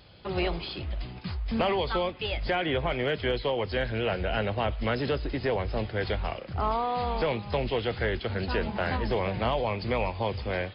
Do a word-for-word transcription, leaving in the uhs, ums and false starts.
不用洗的。那如果说家里的话，你会觉得说我今天很懒得按的话，没关系，就是一直往上推就好了。哦。这种动作就可以就很简单，一直往，然后往这边往后推。